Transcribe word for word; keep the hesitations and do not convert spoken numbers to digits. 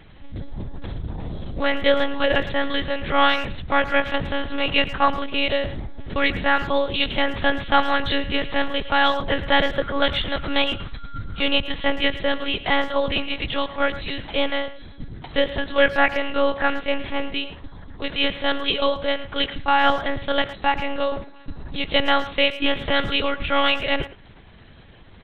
When dealing with assemblies and drawings, part references may get complicated. For example, you can send someone just the assembly file, as that is a collection of mates. You need to send the assembly and all the individual parts used in it. This is where Pack and Go comes in handy. With the assembly open, click File and select Pack and Go. You can now save the assembly or drawing and